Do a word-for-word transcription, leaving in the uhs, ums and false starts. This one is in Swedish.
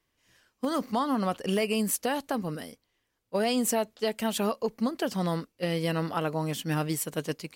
Hon uppmanar honom att lägga in stöten på mig. Och jag inser att jag kanske har uppmuntrat honom eh, genom alla gånger som jag har visat att jag tycker